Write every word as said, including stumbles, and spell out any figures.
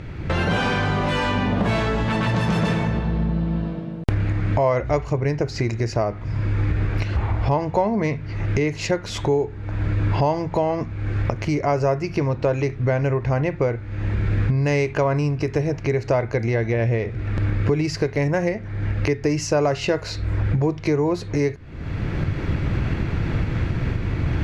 और अब खबरें तफसील के साथ। हांगकांग में एक शख्स को हांगकांग की आज़ादी के मुतालिक बैनर उठाने पर नए कवानीन के तहत गिरफ़्तार कर लिया गया है। पुलिस का कहना है कि तेईस साला शख्स बुध के रोज़ एक